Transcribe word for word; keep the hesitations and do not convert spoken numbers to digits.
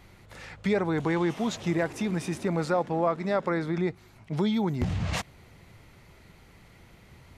Первые боевые пуски реактивной системы залпового огня произвели в июне.